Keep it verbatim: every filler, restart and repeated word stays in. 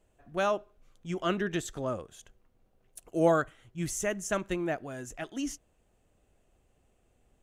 well, you underdisclosed, or you said something that was at least